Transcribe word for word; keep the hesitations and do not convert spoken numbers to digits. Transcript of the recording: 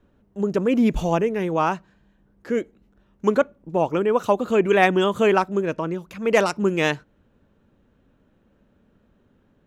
มึงจะไม่ดีพอได้ไงวะคือมึงก็บอกแล้วเนี่ยว่าเขาก็เคยดูแลมึงเขาเคยรักมึงแต่ตอนนี้เขาแค่ไม่ได้รักมึงไง